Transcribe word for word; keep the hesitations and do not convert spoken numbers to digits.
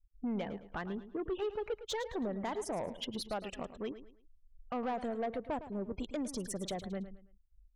No, Bunny, you'll behave like a gentleman, that is all, she responded haughtily. Or rather, like a butler with the instincts of a gentleman.